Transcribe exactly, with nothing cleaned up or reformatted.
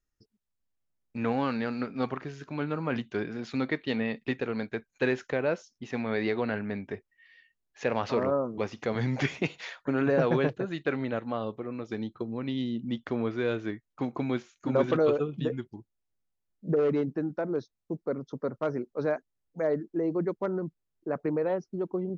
No, no, no, no, porque ese es como el normalito. Es, es uno que tiene literalmente tres caras y se mueve diagonalmente. Se arma solo, Ah, básicamente. Uno le da vueltas y termina armado, pero no sé ni cómo ni, ni cómo se hace. ¿Cómo, cómo es, cómo no, es el pero pasado fin de- de pu- debería intentarlo, es súper, súper fácil. O sea, vea, le digo yo cuando em- la primera vez que yo cogí un